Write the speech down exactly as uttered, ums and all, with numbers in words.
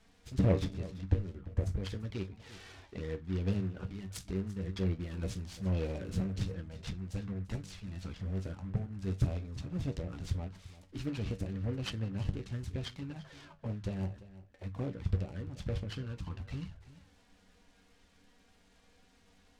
Gerçekten bilemiyorum. Başlamak değil. Äh, wir werden ab jetzt den äh, J D Andersons neue Sandmännchen-Sendung ganz viele solche Häuser am Bodensee zeigen und so. Das wird dann alles mal. Ich wünsche euch jetzt eine wunderschöne Nacht, ihr kleinen Splash-Kinder. Und äh, erkeult euch bitte ein und splash mal schön als Rot, okay?